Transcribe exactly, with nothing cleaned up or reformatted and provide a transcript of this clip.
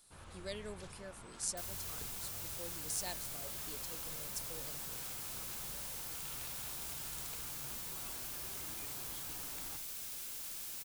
He read it over carefully several times before he was satisfied that he had taken in its full import.